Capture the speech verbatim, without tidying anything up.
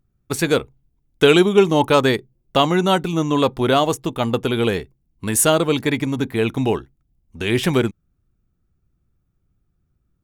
സന്ദർശകർ തെളിവുകൾ നോക്കാതെ തമിഴ്നാട്ടിൽ നിന്നുള്ള പുരാവസ്തു കണ്ടെത്തലുകളെ നിസ്സാരവൽക്കരിക്കുന്നത് കേൾക്കുമ്പോൾ ദേഷ്യം വരുന്നു.